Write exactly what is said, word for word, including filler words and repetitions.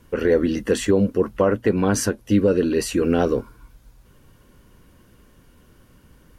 Rehabilitación por parte más activa del lesionado.